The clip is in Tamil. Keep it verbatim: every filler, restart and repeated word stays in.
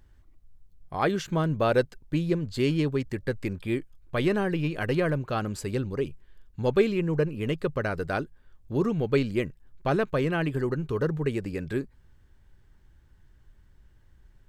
ஆயுஷ்மான் பாரத் பிஎம்ஜேஏஒய் திட்டத்தின் கீழ் பயனாளியை அடையாளம் காணும் செயல்முறை மொபைல் எண்ணுடன் இணைக்கப்படாததால், ஒரு மொபைல் எண் பல பயனாளிகளுடன் தொடர்புடையது என்று